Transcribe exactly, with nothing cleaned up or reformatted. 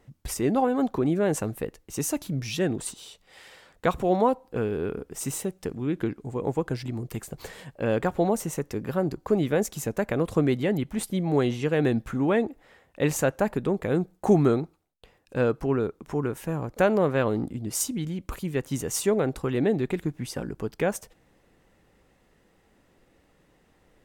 c'est énormément de connivence en fait. Et c'est ça qui me gêne aussi. Car pour moi, euh, c'est cette... Vous voyez que on voit, on voit quand je lis mon texte. Euh, car pour moi, c'est cette grande connivence qui s'attaque à notre média, ni plus ni moins. J'irais même plus loin. Elle s'attaque donc à un commun euh, pour, le, pour le faire tendre vers une, une simili-privatisation entre les mains de quelques puissants. Le podcast